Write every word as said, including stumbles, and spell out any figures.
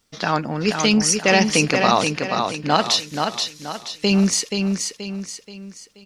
down only down things only that, things I that I think about, think about, not not not things things things things.